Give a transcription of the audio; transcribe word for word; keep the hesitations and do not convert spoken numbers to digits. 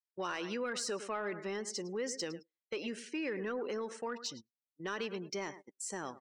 Why, you are so far advanced in wisdom that you fear no ill fortune, not even death itself.